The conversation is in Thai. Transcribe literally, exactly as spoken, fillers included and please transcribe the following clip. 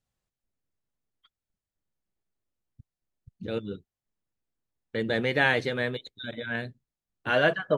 เออเป็นไปไม่ได้ใช่ไหมไม่ใช่ใช่ไหมอ่าแล้วถ้าสม